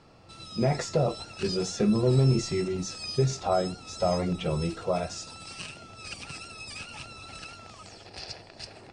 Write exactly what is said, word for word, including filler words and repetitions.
Next up is a similar miniseries, this time starring Jonny Quest.